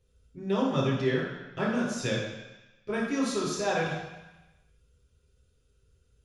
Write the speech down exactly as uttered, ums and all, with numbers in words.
No, mother dear, I'm not sick, but I feel so sad at